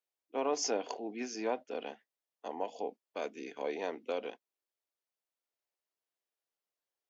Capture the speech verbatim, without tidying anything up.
درسته خوبی زیاد داره، اما خب بدیهایی هم داره.